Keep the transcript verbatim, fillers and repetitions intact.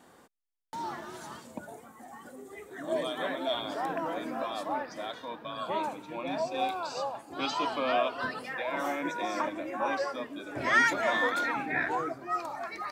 Tackle about twenty-six. Christopher, Darren, and most of the defensive line.